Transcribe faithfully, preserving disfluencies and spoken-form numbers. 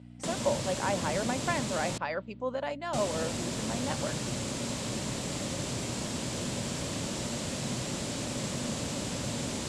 circle. Like I hire my friends or I hire people that I know or who's in my network.